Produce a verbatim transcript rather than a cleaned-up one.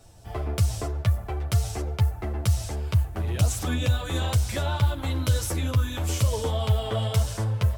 Я стояв, як камінь, не схилив чола.